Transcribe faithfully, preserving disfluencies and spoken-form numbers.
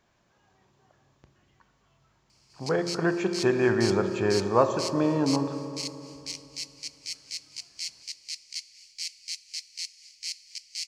Выключить телевизор через двадцать минут.